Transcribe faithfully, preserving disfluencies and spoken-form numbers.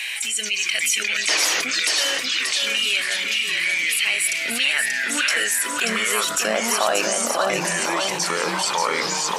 Diese Meditation, das gute Nähren, das heißt, mehr Gutes in sich zu erzeugen.